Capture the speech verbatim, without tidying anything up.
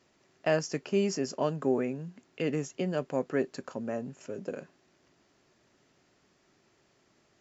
As the case is ongoing, it is inappropriate to comment further.